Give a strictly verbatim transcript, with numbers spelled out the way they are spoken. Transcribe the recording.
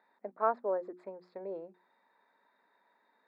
impossible as it seems to me.